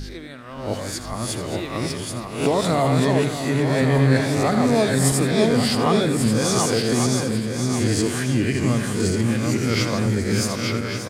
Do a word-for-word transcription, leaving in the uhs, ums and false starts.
Dort haben wir einen Anwalt inspirierten spannenden Setting, Philosophie, spannende Gäste.